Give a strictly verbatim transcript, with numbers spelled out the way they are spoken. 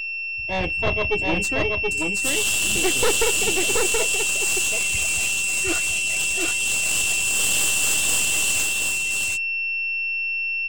Uh, fuck up his windscreen? Fuck up his windscreen?